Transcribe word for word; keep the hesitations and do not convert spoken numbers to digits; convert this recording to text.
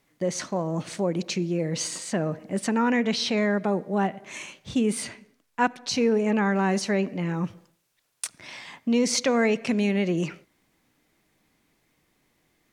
this whole forty-two years. So it's an honor to share about what he's up to in our lives right now. New Story Community.